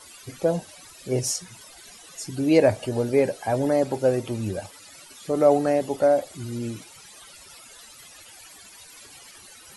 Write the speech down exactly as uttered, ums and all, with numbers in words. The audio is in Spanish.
Esta es, si tuvieras que volver a una época de tu vida, solo a una época, y